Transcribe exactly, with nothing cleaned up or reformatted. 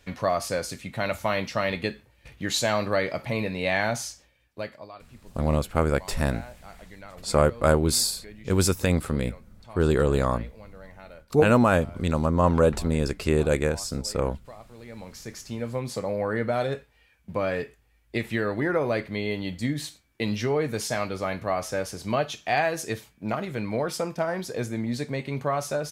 process. If you kind of find trying to get your sound right a pain in the ass, like a lot of people. When I was probably like ten, so I, I was it was a thing for me really early on. I know my you know my mom read to me as a kid, I guess, and so properly among sixteen of them, so don't worry about it. But if you're a weirdo like me and you do enjoy the sound design process as much as, if not even more sometimes, as the music making process,